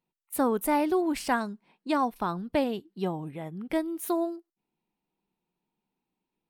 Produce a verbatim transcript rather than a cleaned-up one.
走在路上要防备有人跟踪。